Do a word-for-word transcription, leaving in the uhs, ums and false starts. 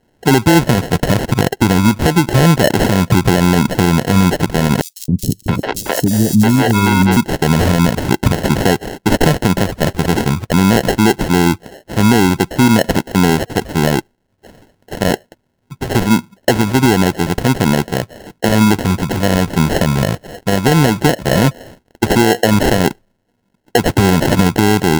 For the business of Testament, you know, you probably can get the same people on LinkedIn and Instagram and TikTok, but what really meets them and how much it costs you. So it's testing cost acquisition. I mean, that's literally, for me, the key metric for me is click-through rate. Uh, because as a video maker, as a content maker, I'm looking to drive them somewhere. Now, when they get there, if you're on-site experience, and they do do